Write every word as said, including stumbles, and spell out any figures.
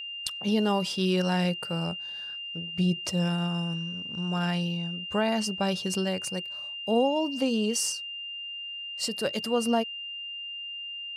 You know, he like uh, beat um, my breast by his legs, like all this. So it was like